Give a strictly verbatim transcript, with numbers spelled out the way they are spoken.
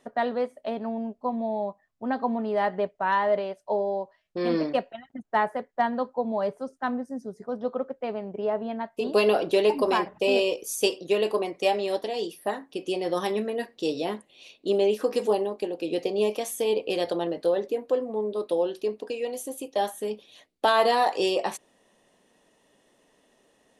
tal vez en un como una comunidad de padres o gente mm. que apenas está aceptando como esos cambios en sus hijos, yo creo que te vendría bien a ti. Sí, bueno, yo le comenté, sí, yo le comenté a mi otra hija, que tiene dos años menos que ella, y me dijo que bueno, que lo que yo tenía que hacer era tomarme todo el tiempo del mundo, todo el tiempo que yo necesitase para eh, hacer